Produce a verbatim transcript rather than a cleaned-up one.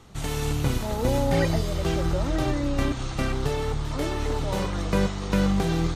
Oh, ayan na siya guys. Ayan siya guys.